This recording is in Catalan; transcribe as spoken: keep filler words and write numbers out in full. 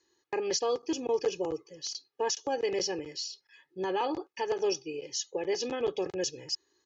Carnestoltes moltes voltes, Pasqua de mes a mes, Nadal cada dos dies, Quaresma no tornes més.